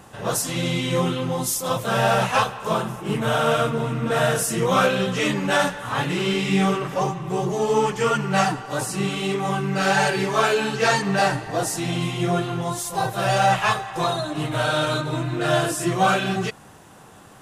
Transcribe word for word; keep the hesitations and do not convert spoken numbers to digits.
وصي المصطفى حقا إمام الناس والجنة علي حبه جنة قسيم النار والجنة وصي المصطفى حقا إمام الناس والجنة